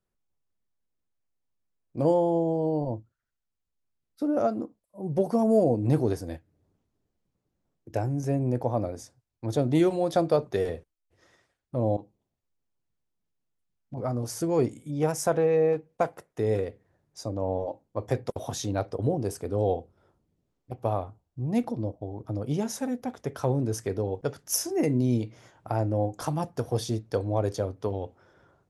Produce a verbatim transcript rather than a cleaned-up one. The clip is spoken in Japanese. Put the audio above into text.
ああ、それはあの、僕はもう猫ですね。断然猫派なんです。もちろん理由もちゃんとあって、あの、僕あの、すごい癒されたくて、その、まあ、ペット欲しいなって思うんですけど、やっぱ猫の方、あの、癒されたくて買うんですけど、やっぱ常に、あの、構ってほしいって思われちゃうと、